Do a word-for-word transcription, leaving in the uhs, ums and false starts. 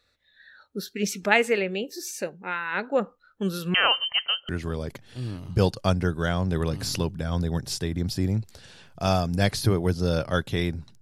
Os principais elementos são a água, um dos were like mm. built underground. They were like sloped down. They weren't stadium seating. Um, next to it was the arcade.